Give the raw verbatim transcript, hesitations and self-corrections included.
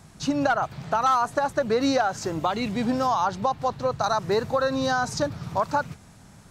বাসিন্দারা তারা আস্তে আস্তে বেরিয়ে আসছেন, বাড়ির বিভিন্ন আসবাবপত্র তারা বের করে নিয়ে আসছেন, অর্থাৎ